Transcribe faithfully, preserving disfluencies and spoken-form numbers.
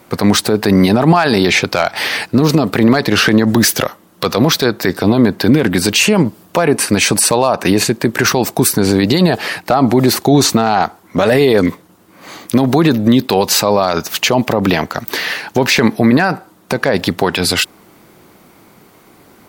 потому что это ненормально, я считаю. Нужно принимать решения быстро, потому что это экономит энергию. Зачем париться насчет салата? Если ты пришел в вкусное заведение, там будет вкусно. Блин. Но будет не тот салат. В чем проблемка? В общем, у меня такая гипотеза, что